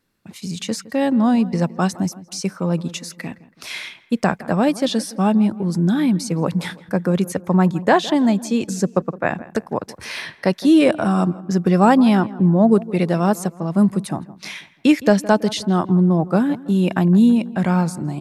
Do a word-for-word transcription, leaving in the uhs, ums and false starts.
физическая, но и безопасность психологическая. Итак, давайте же с вами узнаем сегодня, как говорится, помоги Даше найти зэ пэ пэ пэ. Так вот, какие э, заболевания могут передаваться половым путем? Их достаточно много, и они разные.